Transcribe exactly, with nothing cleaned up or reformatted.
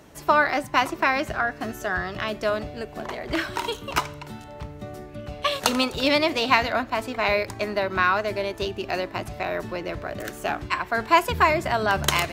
As far as pacifiers are concerned, I don't look what they're doing. I mean, even if they have their own pacifier in their mouth, they're gonna take the other pacifier with their brother. So yeah, for pacifiers, I love Abby.